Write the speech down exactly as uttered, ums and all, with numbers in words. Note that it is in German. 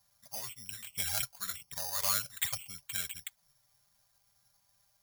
Außendienst der Herkules-Brauerei in Kassel tätig.